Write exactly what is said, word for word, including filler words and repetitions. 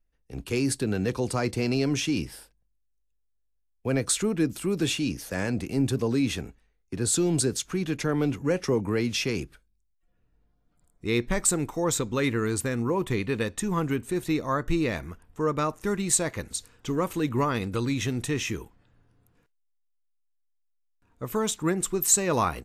encased in a nickel-titanium sheath. When extruded through the sheath and into the lesion, it assumes its predetermined retrograde shape. The Apexum coarse ablator is then rotated at two hundred fifty R P M for about thirty seconds to roughly grind the lesion tissue. A first rinse with saline